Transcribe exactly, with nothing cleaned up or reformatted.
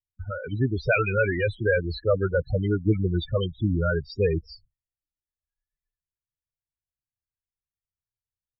it was either Saturday night or yesterday, I discovered that Tamir Goodman is coming to the United States.